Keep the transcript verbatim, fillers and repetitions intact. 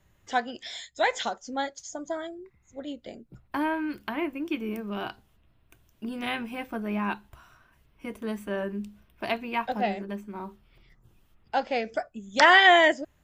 Talking, do I talk too much sometimes? What do you think? Um, I don't think you do, but you know, I'm here for the yap, here to listen. For every yapper, okay. There's a listener. Okay, for, yes!